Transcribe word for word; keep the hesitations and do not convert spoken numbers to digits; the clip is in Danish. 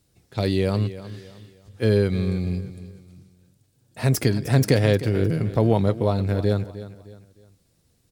karrieren. Øhm, han, skal, han skal have et, øh, et par ord med på vejen her. Det er han.